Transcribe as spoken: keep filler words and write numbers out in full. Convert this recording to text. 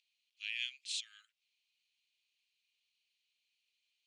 I am, sir.